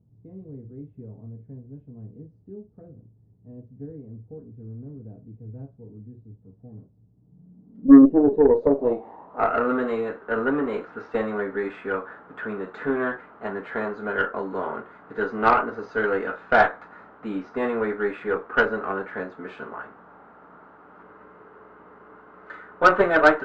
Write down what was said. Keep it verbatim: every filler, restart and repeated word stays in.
scanning wave ratio on the transmission line is still present, and it's very important to remember that because that's what reduces performance. The antenna table simply uh, eliminate, eliminates the standing wave ratio between the tuner and the transmitter alone. It does not necessarily affect the standing wave ratio present on the transmission line. One thing I'd like to